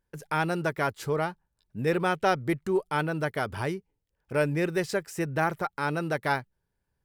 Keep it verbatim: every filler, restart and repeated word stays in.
आनन्दका छोरा, निर्माता बिट्टू आनन्दका भाइ र निर्देशक सिद्धार्थ आनन्दका